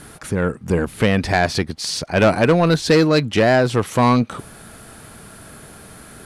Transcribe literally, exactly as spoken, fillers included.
They're they're fantastic. It's I don't I don't want to say like jazz or funk.